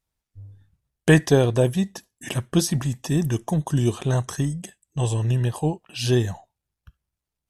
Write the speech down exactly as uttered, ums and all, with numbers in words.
Peter David eut la possibilité de conclure l'intrigue dans un numéro géant.